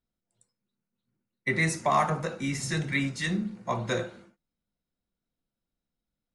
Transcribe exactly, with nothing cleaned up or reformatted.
It is part of the Eastern region of the